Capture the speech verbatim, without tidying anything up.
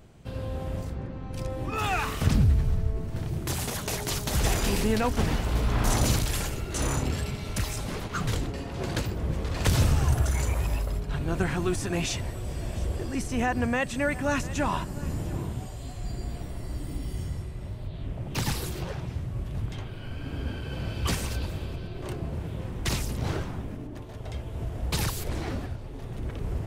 That gave me an opening. Another hallucination. At least he had an imaginary glass jaw.